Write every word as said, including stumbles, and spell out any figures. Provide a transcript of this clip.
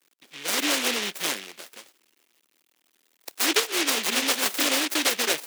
Why do I want to return, Rebecca? I don't realize you never said answer that.